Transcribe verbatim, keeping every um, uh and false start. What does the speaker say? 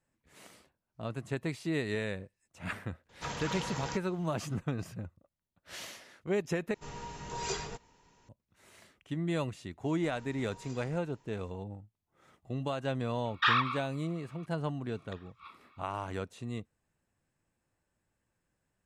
아무튼 재택 씨, 예. 자, 재택 씨 밖에서 근무하신다면서요. 왜 재택, 김미영 씨, 고이 아들이 여친과 헤어졌대요. 공부하자며 굉장히 성탄 선물이었다고. 아, 여친이